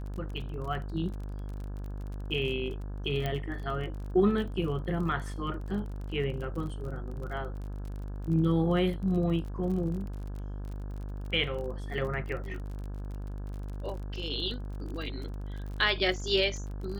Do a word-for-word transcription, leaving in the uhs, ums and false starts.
porque yo aquí eh, he alcanzado a ver una que otra mazorca que venga con su grano morado. No es muy común, pero sale una que otra. Ok, bueno, allá sí es